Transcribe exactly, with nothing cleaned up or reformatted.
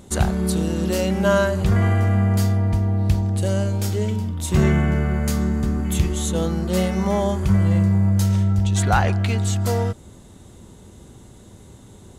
Saturday night turned into to Sunday morning, just like it's supposed.